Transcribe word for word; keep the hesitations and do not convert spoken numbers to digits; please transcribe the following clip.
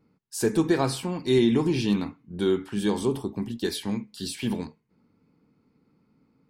Cette opération est l'origine de plusieurs autres complications qui suivront.